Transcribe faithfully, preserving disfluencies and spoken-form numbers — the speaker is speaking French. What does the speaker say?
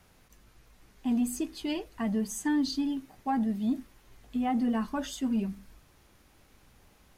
Elle est située à de Saint-Gilles-Croix-de-Vie et à de La Roche-sur-Yon.